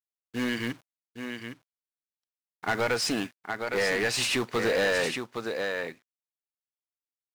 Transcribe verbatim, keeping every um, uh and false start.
Uhum, uhum. Agora sim, agora é, sim. Já assistiu o Poder... É, é, assistiu o Poder... É...